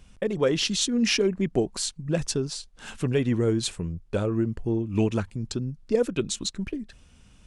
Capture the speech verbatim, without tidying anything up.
Anyway, she soon showed me books, letters, from Lady Rose, from Dalrymple, Lord Lackington. The evidence was complete.